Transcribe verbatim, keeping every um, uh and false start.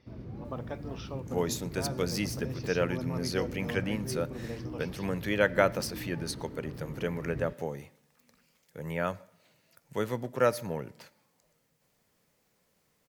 Voi sunteți păziți de puterea lui Dumnezeu prin credință, pentru mântuirea gata să fie descoperită în vremurile de apoi. În ea, voi vă bucurați mult.